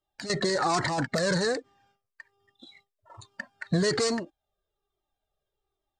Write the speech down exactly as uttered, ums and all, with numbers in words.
के आठ आठ पैर है, लेकिन